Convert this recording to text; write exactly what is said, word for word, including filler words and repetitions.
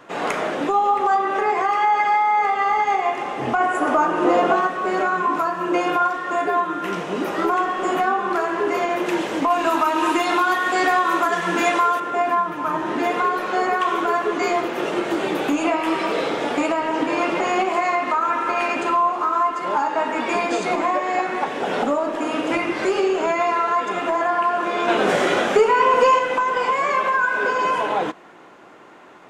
वो मंत्र है बस वंदे मातरम, वंदे मातरम, मातरम वंदे, बोलो वंदे मातरम, वंदे मातरम, वंदे मातरम वंदे। तिरंगे पे है बांटे जो आज अलग देश है, रोती फिरती है आज धरा में, तिरंगे पर है बांटे।